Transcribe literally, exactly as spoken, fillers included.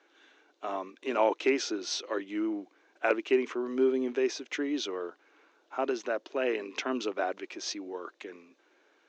Um, in all cases, are you advocating for removing invasive trees, or how does that play in terms of advocacy work and